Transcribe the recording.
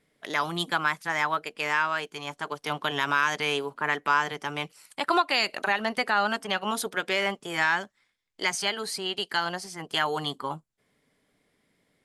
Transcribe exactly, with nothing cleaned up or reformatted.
la única maestra de agua que quedaba y tenía esta cuestión con la madre y buscar al padre también. Es como que realmente cada uno tenía como su propia identidad, la hacía lucir y cada uno se sentía único.